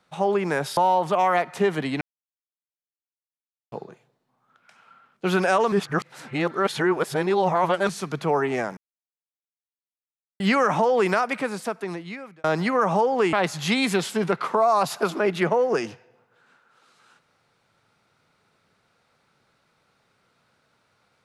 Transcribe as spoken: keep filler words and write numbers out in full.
holiness solves our activity. You know, holy. There's an element through with anticipatory in. You are holy not because of something that you have done. You are holy. Christ Jesus through the cross has made you holy.